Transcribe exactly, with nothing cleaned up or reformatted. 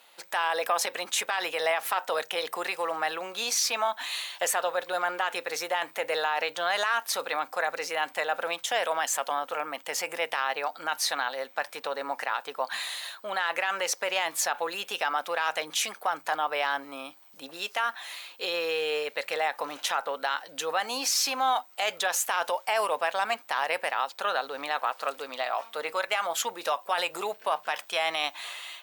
le cose principali che lei ha fatto, perché il curriculum è lunghissimo. È stato per due mandati presidente della Regione Lazio, prima ancora presidente della provincia di Roma, è stato naturalmente segretario nazionale del Partito Democratico. Una grande esperienza politica maturata in cinquantanove anni di vita, e perché lei ha cominciato da giovanissimo, è già stato europarlamentare peraltro dal duemilaquattro al duemilaotto. Ricordiamo subito a quale gruppo appartiene